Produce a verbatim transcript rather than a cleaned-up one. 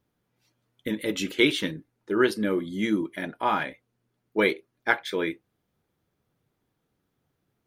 In education, there is no you and I. Wait, actually...